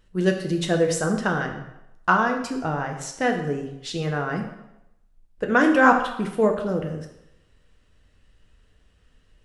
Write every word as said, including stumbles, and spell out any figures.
We looked at each other some time, eye to eye, steadily, she and I, but mine dropped before Clodagh's.